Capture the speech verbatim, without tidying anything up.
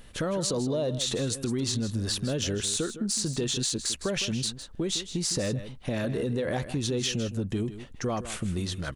Charles alleged as the reason of this measure certain seditious expressions which, he said, had, in their accusation of the Duke, dropped from these members.